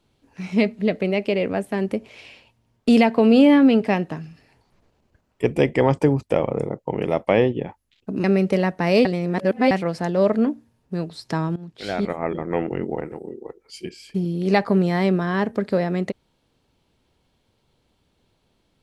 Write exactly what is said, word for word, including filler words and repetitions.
Le aprendí a querer bastante. Y la comida me encanta. ¿Qué te, qué más te gustaba de la comida? La paella, Obviamente la paella, el arroz al horno, me gustaba el arroz al muchísimo. horno, muy bueno, muy bueno, sí, sí. Sí, y la comida de mar, porque obviamente